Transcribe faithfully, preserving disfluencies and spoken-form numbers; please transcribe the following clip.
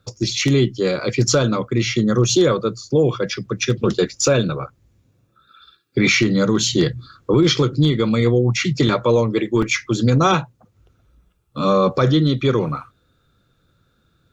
тысячелетия официального крещения Руси, а вот это слово хочу подчеркнуть, официального крещения Руси, вышла книга моего учителя Аполлона Григорьевича Кузьмина «Падение Перуна».